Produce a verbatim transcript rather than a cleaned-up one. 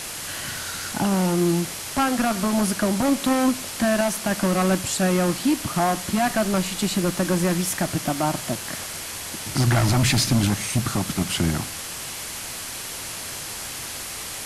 Um, punk rock był muzyką buntu, teraz taką rolę przejął hip-hop. Jak odnosicie się do tego zjawiska, pyta Bartek. Zgadzam się z tym, że hip-hop to przejął.